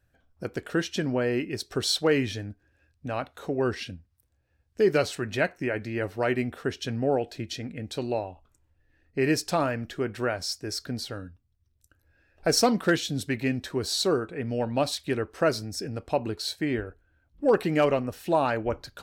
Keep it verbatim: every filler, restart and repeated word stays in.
that the Christian way is persuasion, not coercion. They thus reject the idea of writing Christian moral teaching into law. It is time to address this concern. As some Christians begin to assert a more muscular presence in the public sphere, working out on the fly what to